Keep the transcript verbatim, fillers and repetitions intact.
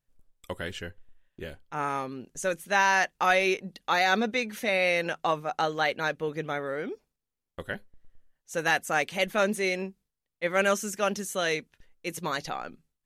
Okay, sure. Yeah. Um. So it's that. I I am a big fan of a late night book in my room. Okay. So that's like headphones in, everyone else has gone to sleep, it's my time.